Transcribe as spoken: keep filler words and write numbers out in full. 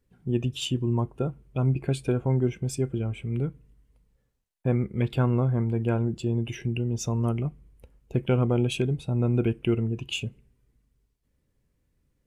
yedi kişiyi bulmakta. Ben birkaç telefon görüşmesi yapacağım şimdi. Hem mekanla hem de geleceğini düşündüğüm insanlarla. Tekrar haberleşelim. Senden de bekliyorum yedi kişi.